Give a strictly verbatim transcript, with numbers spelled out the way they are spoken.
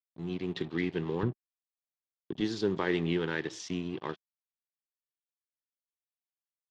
needing to grieve and mourn. But Jesus is inviting you and I to see our